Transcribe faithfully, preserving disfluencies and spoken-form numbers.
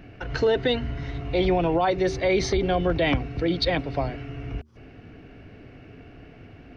clipping, and you want to write this A C number down for each amplifier.